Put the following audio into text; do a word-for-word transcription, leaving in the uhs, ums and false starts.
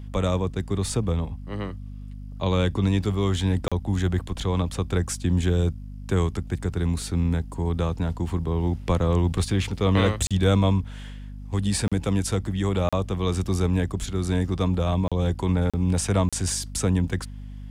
zapadávat jako do sebe, no. Mm-hmm. Ale jako není to vyloženě kalkul, že bych potřeboval napsat track s tím, že tyjo, tak teďka tady musím jako dát nějakou fotbalovou paralelu. Prostě když mi to tam nějak mm. přijde, mám, hodí se mi tam něco takového dát a vyleze to ze mě jako přirozeně, jak to tam dám, ale jako ne, nesedám si s psaním textu